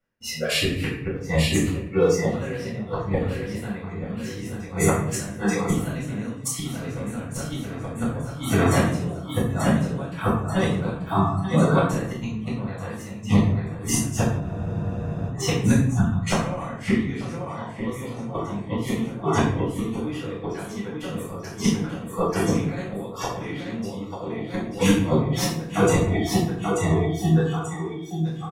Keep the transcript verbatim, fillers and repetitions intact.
写个视频，热线视频，热线热线热线热线三零零七三零三三零零三零零七三零三七三零三七三零三七三零三长太长长太长在听听在前前形象潜能上少二是一个少二是一个不仅不仅不仅不仅作为社会国家基本政策基本政策不应该我考虑升级考虑升级考虑新的条件新的条件新的条件新的条件